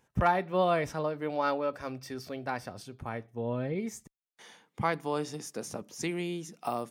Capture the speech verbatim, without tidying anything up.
Pride Voice. Hello everyone, welcome to Swing 大小事 Pride Voice. Pride Voice is the sub-series of